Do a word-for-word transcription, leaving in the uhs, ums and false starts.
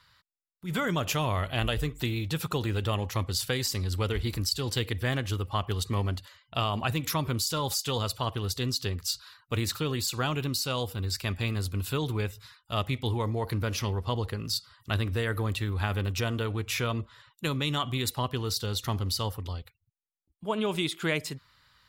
We very much are, and I think the difficulty that Donald Trump is facing is whether he can still take advantage of the populist moment. Um, I think Trump himself still has populist instincts, but he's clearly surrounded himself, and his campaign has been filled with uh, people who are more conventional Republicans. And I think they are going to have an agenda which um, you know, may not be as populist as Trump himself would like. What, in your view, has created